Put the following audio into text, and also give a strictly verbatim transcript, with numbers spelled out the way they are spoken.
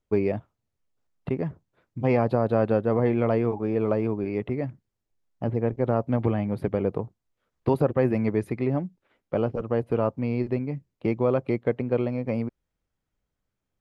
भैया, ठीक है। भाई आजा आजा आजा आजा भाई, लड़ाई हो गई है, लड़ाई हो गई है, ठीक है। ऐसे करके रात में बुलाएंगे उससे पहले तो दो सरप्राइज देंगे बेसिकली हम। पहला सरप्राइज तो रात में यही देंगे, केक वाला, केक कटिंग कर लेंगे कहीं भी।